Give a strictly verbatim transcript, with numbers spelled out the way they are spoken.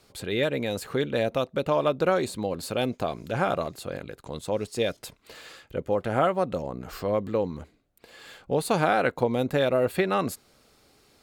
regeringens skyldighet att betala dröjsmålsränta. Det här alltså enligt konsortiet. Reporter här var Dan Sjöblom. Och så här kommenterar finans